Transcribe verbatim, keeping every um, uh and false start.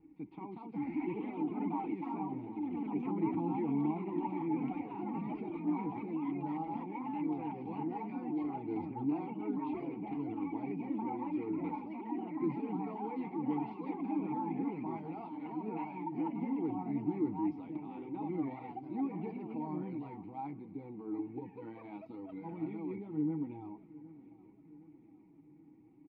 To toast. What about yourself? If somebody calls you a mongoloid, you're like, never check Twitter right before you go to bed. Because there's no way you can go to sleep now and you're fired up. You would, we would be psychotic. You would get in the car and like drive to Denver to whoop their ass over there. Oh, you, you gotta remember now.